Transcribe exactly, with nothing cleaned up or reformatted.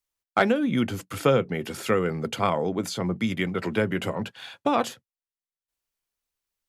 I know you'd have preferred me to throw in the towel with some obedient little debutante, but